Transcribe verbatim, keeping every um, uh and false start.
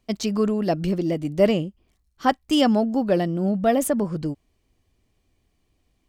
ಚಿಗುರು ಲಭ್ಯವಿಲ್ಲದಿದ್ದರೆ, ಹತ್ತಿಯ ಮೊಗ್ಗುಗಳನ್ನು ಬಳಸಬಹುದು.